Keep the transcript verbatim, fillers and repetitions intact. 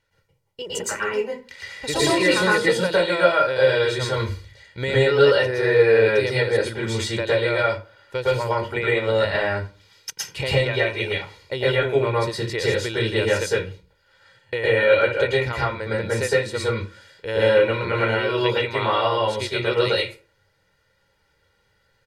ensartet. Jeg synes, der ligger øh, ligesom med, med at øh, det her med at spille musik, der ligger først og fremmest problemet af, kan jeg det her? Er jeg, jeg god nok til, til at spille det her selv? Øh, og, og den kamp, man, man selv ligesom, øh, når, man, når man har øvet rigtig meget, og måske noget, der ikke